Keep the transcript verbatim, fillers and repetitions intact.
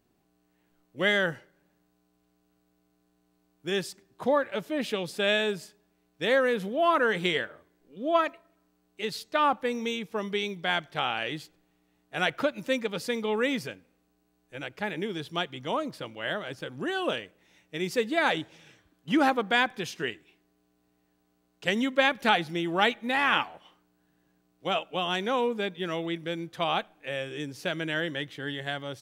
where this court official says, there is water here. What is stopping me from being baptized? And I couldn't think of a single reason. And I kind of knew this might be going somewhere. I said, really? And he said, yeah, you have a baptistry. Can you baptize me right now? Well, well, I know that, you know, we'd been taught uh, in seminary, make sure you have a